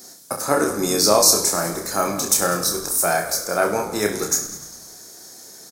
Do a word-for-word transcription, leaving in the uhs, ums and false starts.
A part of me is also trying to come to terms with the fact that I won't be able to tr-